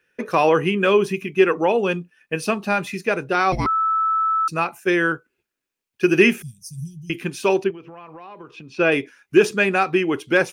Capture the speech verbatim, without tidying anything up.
caller. He knows he could get it rolling, and sometimes he's got to dial. It's not fair to the defense. He'd be consulting with Ron Roberts and say, this may not be what's best